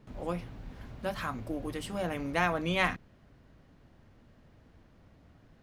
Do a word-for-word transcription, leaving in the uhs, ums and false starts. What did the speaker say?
โอ๊ยแล้วถามกูกูจะช่วยอะไรมึงได้วันเนี้ย